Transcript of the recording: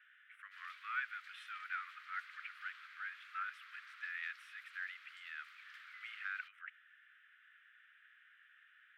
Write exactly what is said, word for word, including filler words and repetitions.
From our live episode out on the back porch of Franklin Bridge last Wednesday at six thirty p m, we had over